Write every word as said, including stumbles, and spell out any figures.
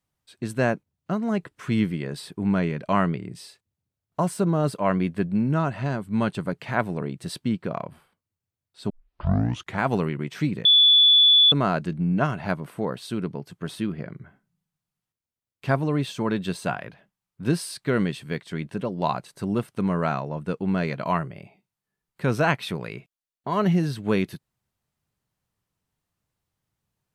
is that, unlike previous Umayyad armies, Al-Samad's army did not have much of a cavalry to speak of. So Dru's cavalry retreated. Al-Samad did not have a force suitable to pursue him. Cavalry shortage aside, this skirmish victory did a lot to lift the morale of the Umayyad army. Cause actually, on his way to